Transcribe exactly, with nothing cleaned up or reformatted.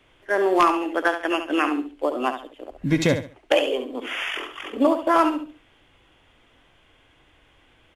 Că nu am, vă dați seama că n-am spor în așa ceva. De ce? Păi, nu o să am